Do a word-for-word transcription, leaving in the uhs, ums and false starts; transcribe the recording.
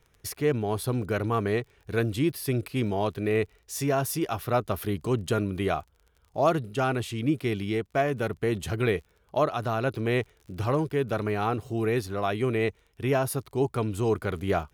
اس کے موسم گرما میں رنجیت سنگھ کی موت نے سیاسی افراتفری کو جنم دیا اور جانشینی کے لیے پے در پے جھگڑے اور عدالت میں دھڑوں کے درمیان خونریز لڑائیوں نے ریاست کو کمزور کر دیا۔